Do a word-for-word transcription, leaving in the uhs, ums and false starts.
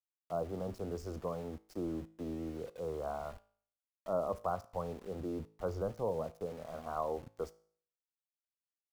Uh, he mentioned this is going to be a uh, a flashpoint in the presidential election, and how just